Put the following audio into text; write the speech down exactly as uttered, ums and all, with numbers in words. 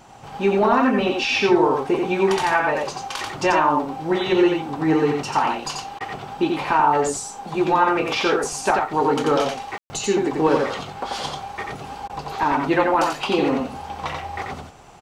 You want to make sure that you have it down really, really tight, because you want to make sure it's stuck really good to the glitter. Um, you don't want it peeling.